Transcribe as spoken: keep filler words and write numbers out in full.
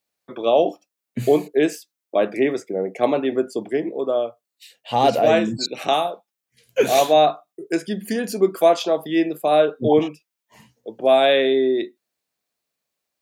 gebraucht und ist bei Dreves gelandet. Kann man den Witz so bringen oder? Hart ich eigentlich. Weiß nicht, hart. Aber es gibt viel zu bequatschen auf jeden Fall und bei